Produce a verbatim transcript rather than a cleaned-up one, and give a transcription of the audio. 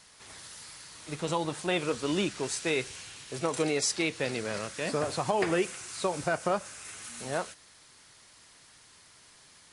because all the flavour of the leek will stay. It's not going to escape anywhere, OK? So that's a whole leek, salt and pepper. Yep.